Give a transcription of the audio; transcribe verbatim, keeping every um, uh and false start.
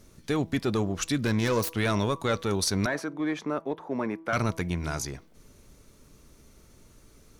Те опита да обобщи Даниела Стоянова, която е осемнайсет годишна от хуманитарната гимназия.